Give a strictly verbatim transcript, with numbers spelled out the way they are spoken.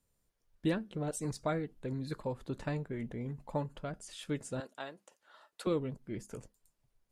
Bianchi was inspired the music of the Tangerine Dream, Contrasts, Switzerland and Touring Crystal.